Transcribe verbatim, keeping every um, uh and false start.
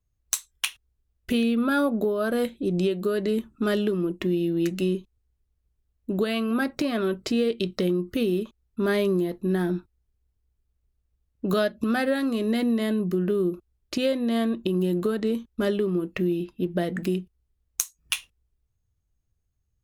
Pii ma ogure idye godi ma lum otwi iwigi. Gweng matino tye iteng pii ma inget nam. Got ma rangine nen bulu tye nen inge godi ma lum otwi ibadgi.